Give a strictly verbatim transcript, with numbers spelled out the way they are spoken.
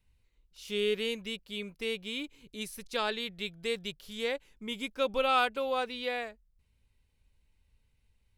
शेयरें दी कीमतें गी इस चाल्ली डिगदे दिक्खियै मिगी घबराट होआ दी ऐ।